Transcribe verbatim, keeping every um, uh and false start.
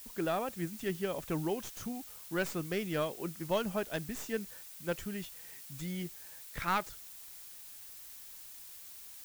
gelabert. Wir sind ja hier auf der Road to WrestleMania und wir wollen heute ein bisschen natürlich die Card